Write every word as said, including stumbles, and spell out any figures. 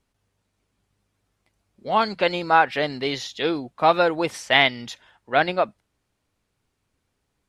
One can imagine these two covered with sand, running up